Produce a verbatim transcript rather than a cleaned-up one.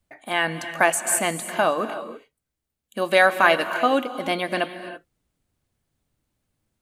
and press Send Code. You'll verify the code, and then you're going to